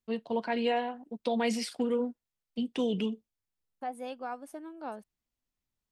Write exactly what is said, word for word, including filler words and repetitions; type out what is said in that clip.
Eu colocaria o tom mais escuro em tudo. Fazer igual você não gosta.